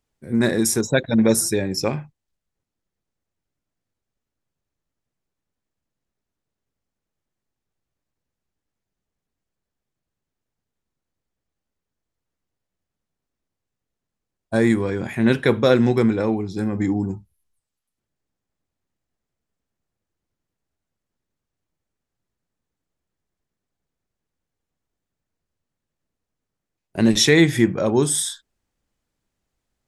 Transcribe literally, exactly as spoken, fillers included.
ن- س- سكن بس يعني، صح؟ ايوه ايوه، احنا نركب بقى الموجة من الاول زي ما بيقولوا. انا شايف يبقى، بص،